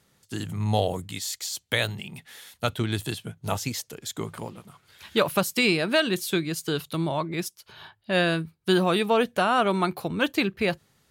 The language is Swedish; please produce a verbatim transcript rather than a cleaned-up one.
magisk spänning. Naturligtvis med nazister i skurkrollerna. Ja, fast det är väldigt suggestivt och magiskt. Eh, vi har ju varit där och man kommer till Peter